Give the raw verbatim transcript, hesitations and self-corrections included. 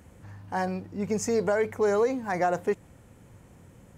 And you can see it very clearly. I got a fish.